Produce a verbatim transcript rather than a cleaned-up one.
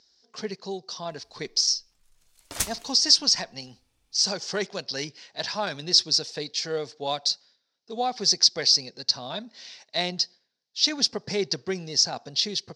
critical kind of quips. Now, of course, this was happening so frequently at home, and this was a feature of what the wife was expressing at the time, and she was prepared to bring this up, and she was pre-